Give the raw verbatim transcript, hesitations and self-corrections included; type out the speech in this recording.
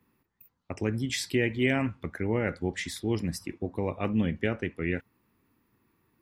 Атлантический океан покрывает в общей сложности около одной пятой поверхности.